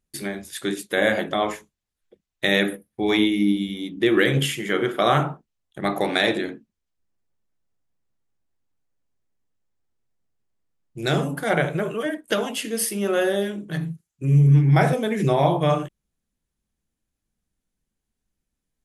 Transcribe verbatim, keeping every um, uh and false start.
isso, né? Essas coisas de terra e tal. É, foi The Ranch, já ouviu falar? É uma comédia. Não, cara, não, não é tão antiga assim, ela é, é mais ou menos nova.